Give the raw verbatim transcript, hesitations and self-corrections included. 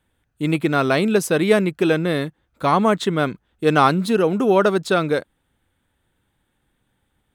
இன்னிக்கு நான் லைன்ல சரியா நிக்கலனு காமாட்சி மேம் என்ன அஞ்சு ரவுண்டு ஓட வச்சாங்க.